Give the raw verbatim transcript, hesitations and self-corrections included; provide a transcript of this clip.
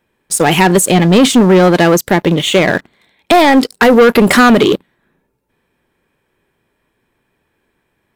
So I have this animation reel that I was prepping to share. And I work in comedy.